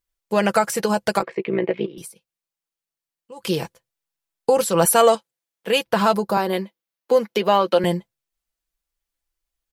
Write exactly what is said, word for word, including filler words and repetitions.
vuonna kaksituhattakaksikymmentäviisi. Lukijat: Ursula Salo, Riitta Havukainen, Puntti Valtonen,